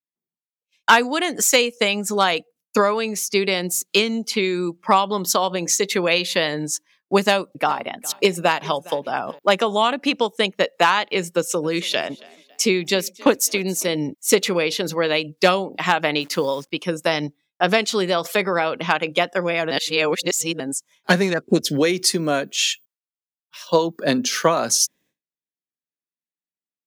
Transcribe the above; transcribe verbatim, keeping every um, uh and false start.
I wouldn't say things like throwing students into problem-solving situations without guidance. Is that helpful, though? Like, a lot of people think that that is the solution, to just put students in situations where they don't have any tools, because then eventually they'll figure out how to get their way out of the seasons. I think that puts way too much hope and trust